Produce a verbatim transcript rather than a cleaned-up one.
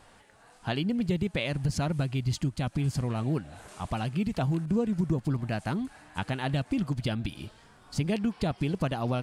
Hal ini menjadi P R besar bagi Disduk Capil Serolangun, apalagi di tahun dua ribu dua puluh mendatang akan ada Pilgub Jambi. Sehingga Dukcapil pada awal